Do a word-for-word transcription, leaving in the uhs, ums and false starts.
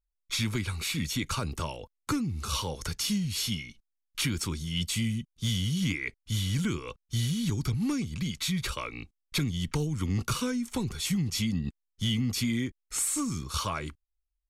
只为让世界看到更好的七夕，这座宜居、宜业、宜乐、宜游的魅力之城，正以包容开放的胸襟迎接四海